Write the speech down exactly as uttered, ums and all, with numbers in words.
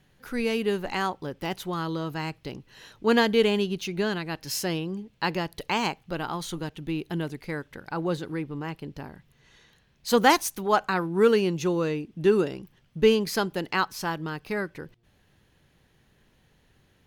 creative outlet. That's why I love acting. When I did Annie Get Your Gun, I got to sing, I got to act, but I also got to be another character. I wasn't Reba McEntire. So that's the, what I really enjoy doing, being something outside my character.